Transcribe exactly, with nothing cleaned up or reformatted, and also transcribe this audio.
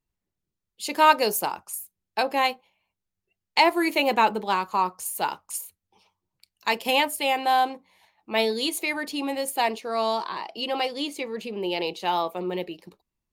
Chicago sucks. Okay? Everything about the Blackhawks sucks. I can't stand them. My least favorite team in the Central. Uh, you know, my least favorite team in the N H L, if I'm going to be